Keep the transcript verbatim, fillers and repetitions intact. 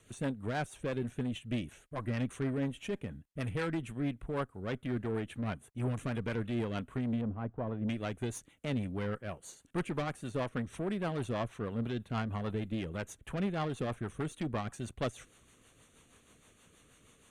percent grass-fed and finished beef, organic free-range chicken, and heritage breed pork right to your door each month. You won't find a better deal on premium, high-quality meat like this anywhere else. ButcherBox is offering forty dollars off for a limited-time holiday deal. That's twenty dollars off your first two boxes plus